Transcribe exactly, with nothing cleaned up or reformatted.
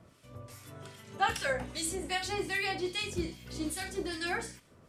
Doctor, Missus Berger is very agitated. She insulted the nurse.